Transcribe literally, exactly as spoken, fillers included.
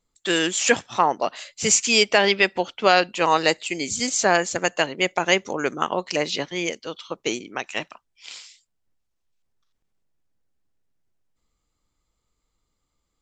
te surprendre. C'est ce qui est arrivé pour toi durant la Tunisie, ça, ça va t'arriver pareil pour le Maroc, l'Algérie et d'autres pays maghrébins.